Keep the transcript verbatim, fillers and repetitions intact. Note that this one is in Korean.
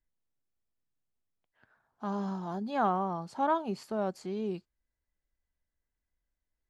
아, 아니야. 사랑이 있어야지.